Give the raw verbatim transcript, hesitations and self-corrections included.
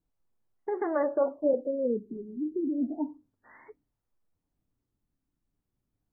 मैं सब छोटी होती हूँ।